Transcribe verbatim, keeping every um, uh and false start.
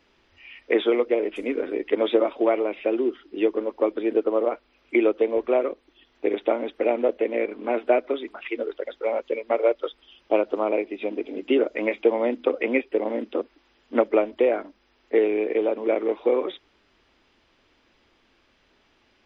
Eso es lo que ha definido, es decir, que no se va a jugar la salud. Yo conozco al presidente Tomás Bach y lo tengo claro, pero están esperando a tener más datos, imagino que están esperando a tener más datos para tomar la decisión definitiva. En este momento, en este momento, no plantean eh, el anular los Juegos,